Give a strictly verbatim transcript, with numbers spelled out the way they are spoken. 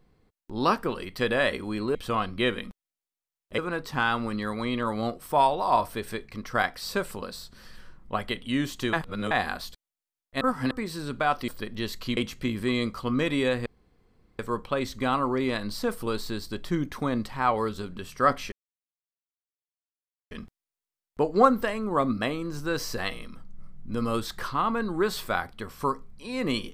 Luckily, today, we live on giving. Even a time when your wiener won't fall off if it contracts syphilis, like it used to in the past. And herpes is about the that just keep H P V and chlamydia have replaced gonorrhea and syphilis as the two twin towers of destruction. But one thing remains the same. The most common risk factor for any